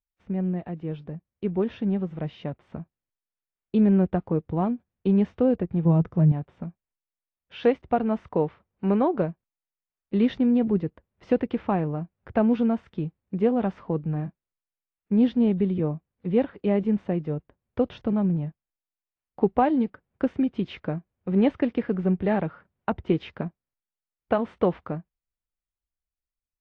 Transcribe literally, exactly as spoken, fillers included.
сменной одежды и больше не возвращаться. Именно такой план, и не стоит от него отклоняться. Шесть пар носков. Много? Лишним не будет, все-таки файла, к тому же носки, дело расходное. Нижнее белье, верх и один сойдет, тот, что на мне. Купальник, косметичка, в нескольких экземплярах, аптечка. Толстовка.